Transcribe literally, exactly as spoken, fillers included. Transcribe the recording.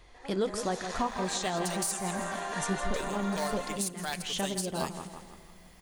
It looks like a cockle shell, he said, as he put one foot in after shoving it off.